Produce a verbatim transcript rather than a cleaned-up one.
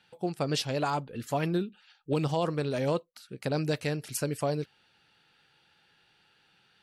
فمش هيلعب الفاينل وانهار من العياط. الكلام ده كان في السيمي فاينل.